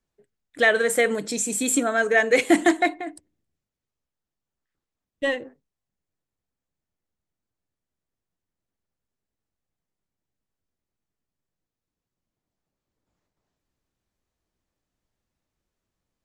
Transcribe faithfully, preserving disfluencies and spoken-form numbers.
Claro, debe ser muchísimo más grande.